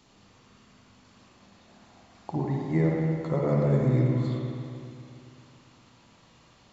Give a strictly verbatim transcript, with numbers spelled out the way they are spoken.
курьер коронавирус